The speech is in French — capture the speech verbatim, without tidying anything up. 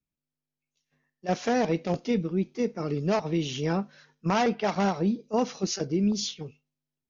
L'affaire étant ébruitée par les Norvégiens, Mike Harari offre sa démission.